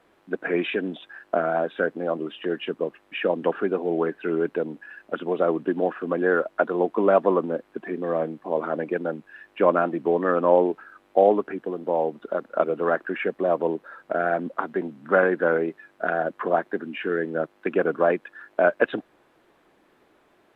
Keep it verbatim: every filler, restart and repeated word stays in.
the patience, uh, certainly under the stewardship of Sean Duffy the whole way through it. And I suppose I would be more familiar at a local level and the, the team around Paul Hannigan and John Andy Boner and all all the people involved at, at a directorship level um, have been very, very uh, proactive, ensuring that they get it right. Uh, it's